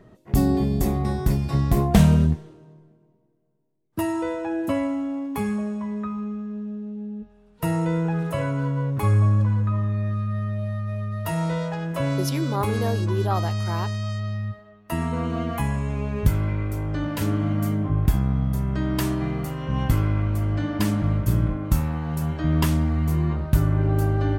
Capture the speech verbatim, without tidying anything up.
Does your mommy know you eat all that crap?